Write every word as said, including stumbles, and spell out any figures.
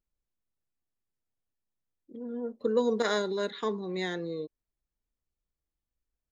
مم، كلهم بقى الله يرحمهم يعني.